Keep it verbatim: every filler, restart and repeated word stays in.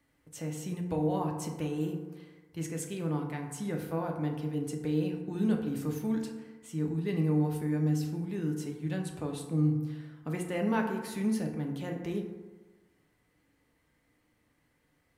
tage sine borgere tilbage. Det skal ske under garantier for, at man kan vende tilbage uden at blive forfulgt, siger udlændingeordfører Mads Fuglede til Jyllandsposten. Og hvis Danmark ikke synes, at man kan det,